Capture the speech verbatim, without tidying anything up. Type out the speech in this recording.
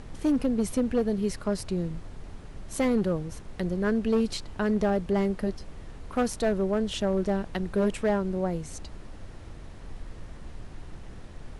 Nothing can be simpler than his costume. Sandals and an unbleached, undyed blanket crossed over one shoulder and girt round the waist.